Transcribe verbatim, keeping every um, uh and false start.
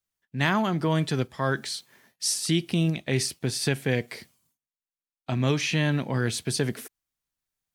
Now I'm going to the parks seeking a specific emotion or a specific